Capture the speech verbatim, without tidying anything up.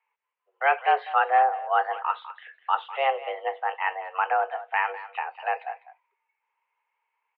Bruckner's father was an Austrian businessman and his mother was a French translator.